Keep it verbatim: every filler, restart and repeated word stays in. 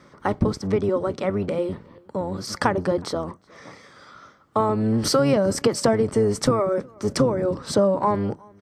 I post a video like every day. Well, it's kind of good, so. Um, so yeah, let's get started to this tutorial. tutorial. So, um,